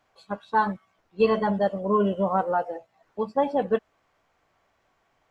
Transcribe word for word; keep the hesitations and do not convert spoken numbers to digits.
шапшаң, ер адамдардың рөлі жоғарылады. Осылайша бір